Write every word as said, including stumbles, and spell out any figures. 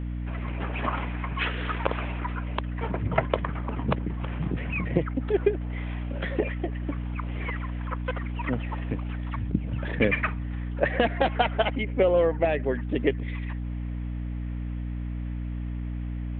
He fell over backwards, chicken.